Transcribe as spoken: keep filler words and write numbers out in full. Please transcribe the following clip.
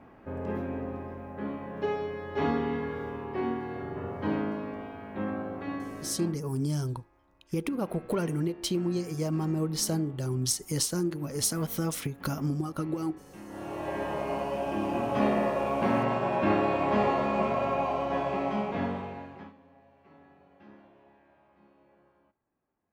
Sinde Onyango yatuuka ku kkula lino ne ttiimu ye eya Mamelodi Sundowns esangibwa e South Africa mu mwaka gwa